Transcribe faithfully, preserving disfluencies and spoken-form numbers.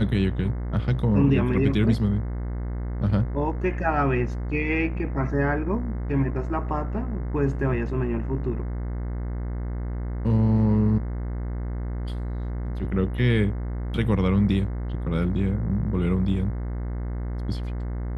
Ok, ok. Ajá, como Un día medio repetir el pues. mismo día. Ajá. O que cada vez que, que pase algo, que metas la pata, pues te vayas un año al futuro. O yo creo que recordar un día, recordar el día, volver a un día específico.